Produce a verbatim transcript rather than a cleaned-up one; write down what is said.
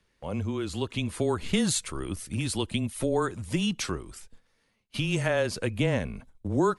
one who is looking for his truth. He's looking for the truth. He has, again, worked